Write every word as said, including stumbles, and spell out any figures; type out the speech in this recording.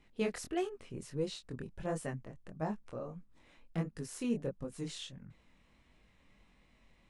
He explained his wish to be present at the battle and to see the position.